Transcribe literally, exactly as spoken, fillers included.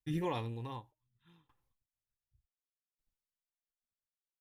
이걸 아는구나.